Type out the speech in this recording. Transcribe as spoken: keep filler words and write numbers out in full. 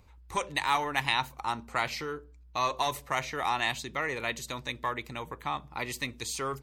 put an hour and a half on pressure uh, of pressure on Ashley Barty that I just don't think Barty can overcome. I just think the serve